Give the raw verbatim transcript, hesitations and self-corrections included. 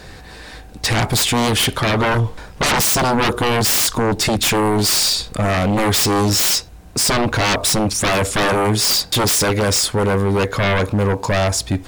Tapestry of Chicago. A lot of city workers, school teachers, uh, nurses, some cops, some firefighters, just I guess whatever they call like middle class people.